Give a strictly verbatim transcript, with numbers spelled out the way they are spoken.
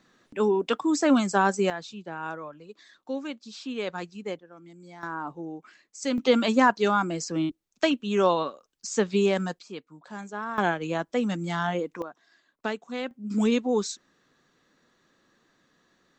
ဟိုတခုစိတ်ဝင်စားစရာရှိတာကတော့လေကိုဗစ်ရှိတဲ့ဘိုက်ကြီးတဲ့တော်တော်များများဟို symptom အရပြောရမယ်ဆိုရင်တိတ်ပြီးတော့ severe မဖြစ်ဘူးခံစားရတာတွေကတိတ်မများတဲ့အတွက်ဘိုက်ခွဲမွေးဖို့